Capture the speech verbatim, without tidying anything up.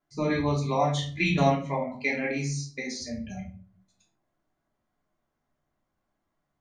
Story was launched pre-dawn from Kennedy's Space Center.